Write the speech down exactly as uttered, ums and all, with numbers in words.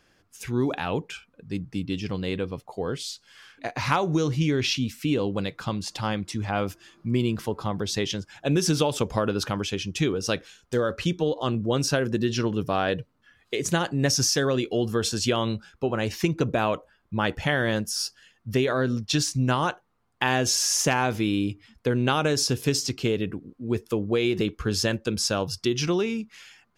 throughout, the, the digital native, of course. How will he or she feel when it comes time to have meaningful conversations? And this is also part of this conversation too. It's like there are people on one side of the digital divide. It's not necessarily old versus young, but when I think about my parents, they are just not as savvy. They're not as sophisticated with the way they present themselves digitally.